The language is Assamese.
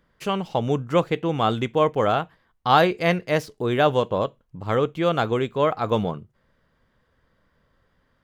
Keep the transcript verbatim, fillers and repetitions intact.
সমুদ্ৰ সেতু মালদ্বীপৰ পৰা আই এন এছ ঐৰাৱতত ভাৰতীয় নাগৰিকৰ আগমন